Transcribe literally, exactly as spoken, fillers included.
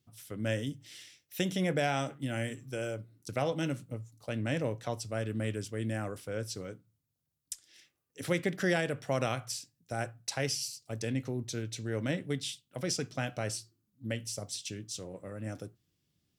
for me. Thinking about, you know, the development of, of clean meat or cultivated meat as we now refer to it, if we could create a product that tastes identical to, to real meat, which obviously plant-based meat substitutes or, or any other